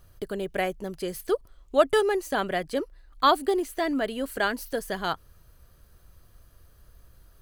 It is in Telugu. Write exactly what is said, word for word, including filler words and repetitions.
పెట్టుకునే ప్రయత్నం చేస్తూ ఒట్టోమన్ సామ్రాజ్యం ఆఫ్ఘనిస్తాన్ మరియు ఫ్రాన్స్తో సహా